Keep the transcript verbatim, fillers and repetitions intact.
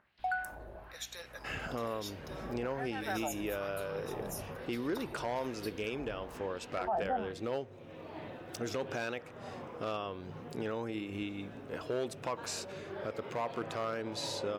Um, you know, he he uh, he really calms the game down for us back there. There's no there's no panic. Um, you know, he, he holds pucks at the proper times. Uh,